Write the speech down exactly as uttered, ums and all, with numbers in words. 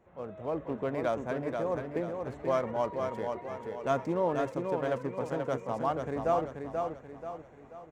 और धवल कुलकर्णी राजधानी में थे और पिंक स्क्वायर मॉल पहुंचे। जहां तीनों ने सबसे पहले अपनी पसंद का सामान खरीदा और खरीदा और खरीदा